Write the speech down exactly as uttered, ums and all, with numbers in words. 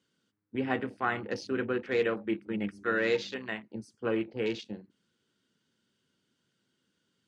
We had to find a suitable trade-off between exploration and exploitation.